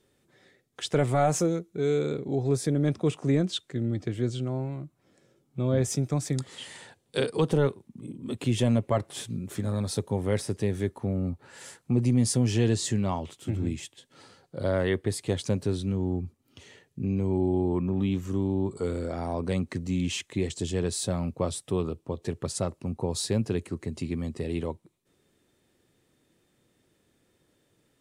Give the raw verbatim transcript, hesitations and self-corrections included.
que extravasa uh, o relacionamento com os clientes, que muitas vezes não, não é assim tão simples. Uh, outra, aqui já na parte final da nossa conversa, tem a ver com uma dimensão geracional de tudo uhum. isto. Uh, eu penso que às tantas no, no, no livro uh, há alguém que diz que esta geração quase toda pode ter passado por um call center, aquilo que antigamente era ir ao